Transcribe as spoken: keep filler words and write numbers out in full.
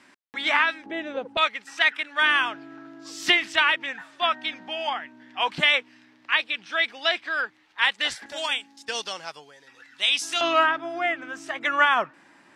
We haven't been to the fucking second round since I've been fucking born, okay? I can drink liquor at this point. Still don't have a win in it. They still don't have a win in the second round.